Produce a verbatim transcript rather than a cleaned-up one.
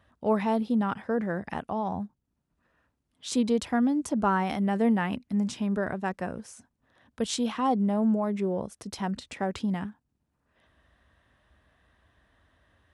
or had he not heard her at all? She determined to buy another night in the Chamber of Echoes, but she had no more jewels to tempt Troutina.